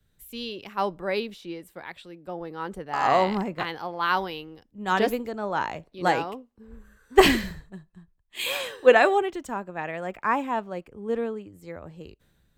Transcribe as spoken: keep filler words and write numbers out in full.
see how brave she is for actually going on to that. Oh my God. And allowing. Not just, even gonna lie. You like, know? When I wanted to talk about her, like I have like literally zero hate